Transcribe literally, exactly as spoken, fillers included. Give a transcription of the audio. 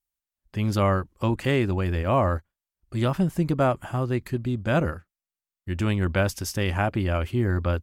Things are okay the way they are, but you often think about how they could be better. You're doing your best to stay happy out here, but